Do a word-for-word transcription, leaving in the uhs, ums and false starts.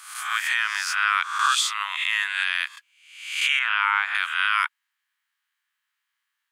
with him is not personal in that he and I have not